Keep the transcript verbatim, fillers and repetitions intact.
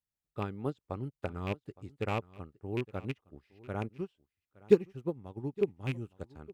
کامہِ منز پنُن تناو تہٕ اضطراب کنٹرول کرنٕچ کوٗشش کران چھُس، تیلہِ چھُس بہٕ مغلوب تہٕ مایوس گژھان۔